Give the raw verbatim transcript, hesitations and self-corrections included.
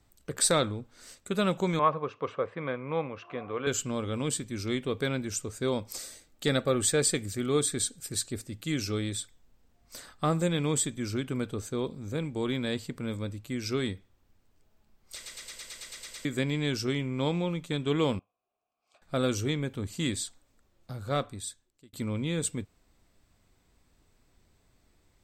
Εξάλλου, και όταν ακόμη ο άνθρωπος προσπαθεί με νόμους και εντολές να οργανώσει τη ζωή του απέναντι στο Θεό και να παρουσιάσει εκδηλώσεις θρησκευτικής ζωής, αν δεν ενώσει τη ζωή του με το Θεό, δεν μπορεί να έχει πνευματική ζωή. Δεν είναι ζωή νόμων και εντολών, αλλά ζωή μετοχής, αγάπης και κοινωνίας με